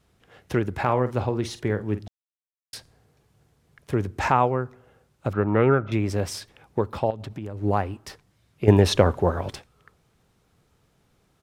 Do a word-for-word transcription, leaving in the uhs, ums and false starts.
through the power of the Holy Spirit with Jesus. Through the power of the name of Jesus, we're called to be a light in this dark world.